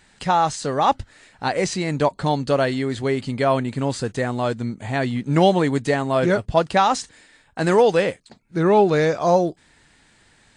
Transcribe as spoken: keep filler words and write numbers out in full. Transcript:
Podcasts are up. Uh, sen dot com dot a u is where you can go, and you can also download them how you normally would download yep. a podcast, and they're all there. They're all there. I'll